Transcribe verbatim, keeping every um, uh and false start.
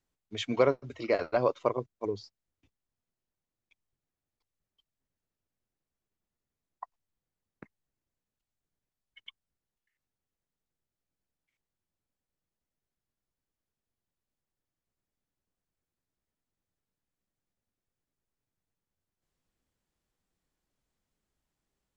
مش مجرد بتلجأ لها وقت فراغك وخلاص.